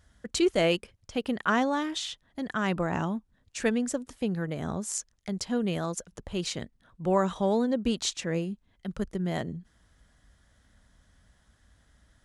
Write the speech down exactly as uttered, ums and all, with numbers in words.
For toothache, take an eyelash, an eyebrow, trimmings of the fingernails, and toenails of the patient. Bore a hole in a beech tree and put them in.